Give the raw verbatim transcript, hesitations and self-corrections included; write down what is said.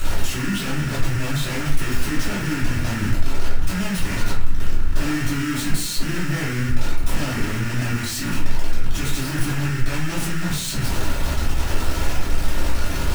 Susan recognized the fatality. Only to use its new name, Clara in the Navy Sea, just as if it had done nothing myself.